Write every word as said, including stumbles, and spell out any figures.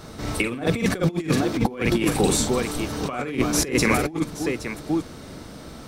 И у напитка будет горький вкус. Горький порыв с этим, с этим вкусом.